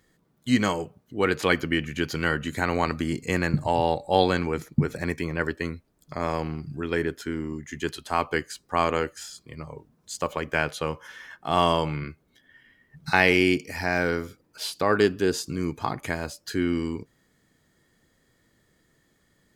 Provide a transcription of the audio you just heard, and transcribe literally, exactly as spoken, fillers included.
you know, what it's like to be a jiu-jitsu nerd. You kind of want to be in and all, all in with, with anything and everything um, related to jiu-jitsu topics, products, you know, stuff like that. So um, I have started this new podcast to